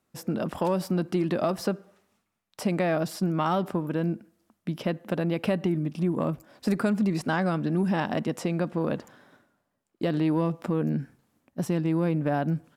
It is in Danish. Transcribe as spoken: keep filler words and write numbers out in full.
sådan, og prøver sådan at dele det op, så tænker jeg også sådan meget på, hvordan, vi kan, hvordan jeg kan dele mit liv op. Så det er kun fordi, vi snakker om det nu her, at jeg tænker på, at jeg lever på en, altså jeg lever i en verden,